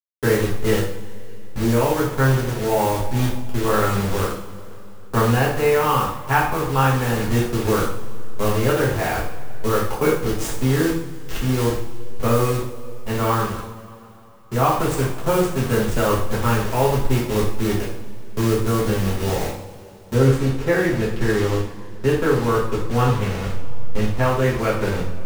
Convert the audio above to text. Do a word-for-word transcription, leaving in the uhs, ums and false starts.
it. We all returned to the wall, each to our own work. From that day on, half of my men did the work, while the other half were equipped with spears, shields, bows, and armor. The officers posted themselves behind all the people of Judah who were building the wall. Those who carried materials did their work with one hand and held a weapon